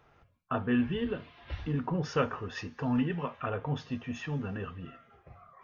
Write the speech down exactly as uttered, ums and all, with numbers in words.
À Belleville, il consacre ses temps libres à la constitution d'un herbier.